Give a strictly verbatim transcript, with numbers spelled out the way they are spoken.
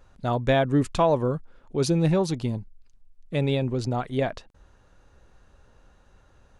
Now Bad Rufe Tolliver was in the hills again, and the end was not yet.